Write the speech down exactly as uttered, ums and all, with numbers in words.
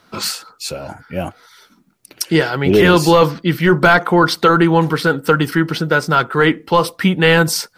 So, yeah. Yeah, I mean, it Caleb is. Love, if your backcourt's thirty-one percent, thirty-three percent, that's not great. Plus Pete Nance,